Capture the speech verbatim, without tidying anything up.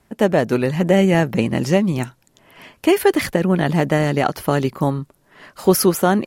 تبادل الهدايا بين الجميع. كيف تختارون الهدايا لأطفالكم؟ خصوصاً